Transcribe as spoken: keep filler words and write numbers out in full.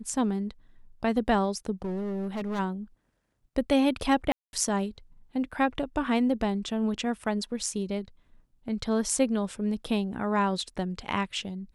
summoned by the bells the Boolooroo had rung, but they had kept out of sight and crept up behind the bench on which our friends were seated until a signal from the king aroused them to action.